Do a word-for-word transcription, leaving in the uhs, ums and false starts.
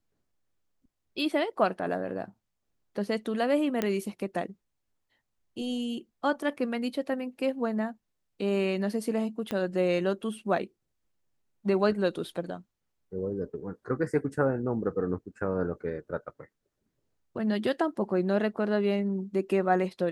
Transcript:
Y se ve corta, la verdad. Entonces tú la ves y me redices qué tal. Y otra que me han dicho también que es buena, eh, no sé si la has escuchado, de Lotus White, de White Lotus, perdón. Te voy a- bueno, creo que sí he escuchado el nombre, pero no he escuchado de lo que trata, pues. Bueno, yo tampoco y no recuerdo bien de qué va la historia.